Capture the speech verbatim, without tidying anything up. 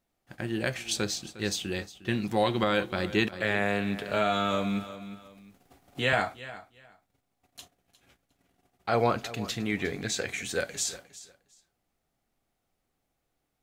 I did exercise yesterday. Didn't vlog about it, but I did. And, um, yeah. I want to continue doing this exercise.